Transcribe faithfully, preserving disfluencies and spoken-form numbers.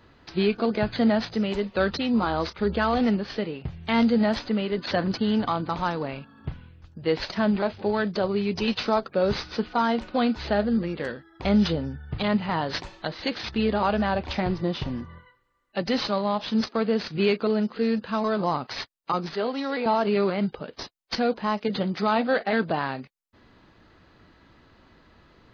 Vehicle gets an estimated thirteen miles per gallon in the city, and an estimated seventeen on the highway. This Tundra four W D truck boasts a five point seven liter engine, and has a six-speed automatic transmission. Additional options for this vehicle include power locks, auxiliary audio input, tow package and driver airbag.